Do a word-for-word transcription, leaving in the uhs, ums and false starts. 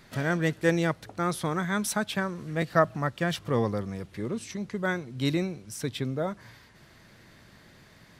Hem renklerini yaptıktan sonra hem saç hem make-up, makyaj provalarını yapıyoruz. Çünkü ben gelin saçında